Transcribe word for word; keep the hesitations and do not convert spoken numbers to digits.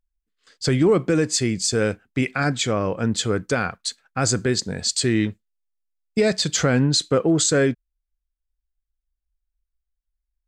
So your ability to be agile and to adapt as a business to, yeah, to trends, but also